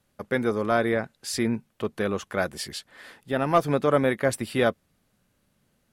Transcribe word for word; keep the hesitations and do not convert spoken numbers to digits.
πέντε δολάρια συν το τέλος κράτησης. Για να μάθουμε τώρα μερικά στοιχεία